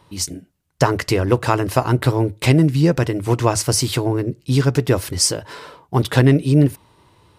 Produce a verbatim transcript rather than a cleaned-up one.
Dank der lokalen Verankerung kennen wir bei den Vaudoise-Versicherungen Ihre Bedürfnisse und können Ihnen